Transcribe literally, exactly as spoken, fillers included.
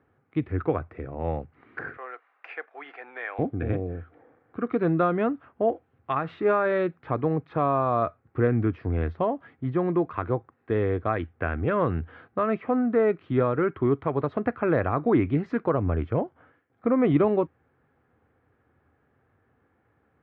될 것 같아요. 그렇게 보이겠네요. 어? 네. 오. 그렇게 된다면 어 아시아의 자동차 브랜드 중에서 이 정도 가격대가 있다면 나는 현대, 기아를 도요타보다 선택할래라고 얘기했을 거란 말이죠. 그러면 이런 것